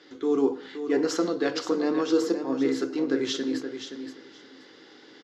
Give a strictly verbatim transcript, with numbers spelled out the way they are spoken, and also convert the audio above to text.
Jednostavno, dečko ne može da se pomiri sa tim da više niste.